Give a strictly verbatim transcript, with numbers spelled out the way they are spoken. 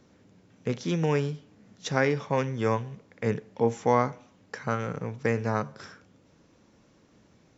Nicky Moey Chai Hon Yoong and Orfeur Cavenagh